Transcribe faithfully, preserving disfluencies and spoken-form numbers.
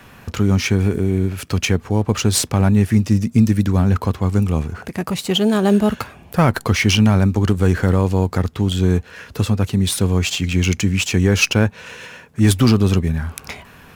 Trują się w to ciepło poprzez spalanie w indywidualnych kotłach węglowych. Taka Kościerzyna, Lęborg? Tak, Kościerzyna, Lęborg, Wejherowo, Kartuzy. To są takie miejscowości, gdzie rzeczywiście jeszcze jest dużo do zrobienia.